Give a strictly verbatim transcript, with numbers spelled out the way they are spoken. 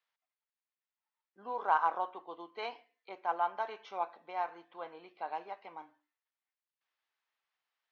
Lurra harrotuko dute eta landaretxoak behar dituen elikagaiak eman.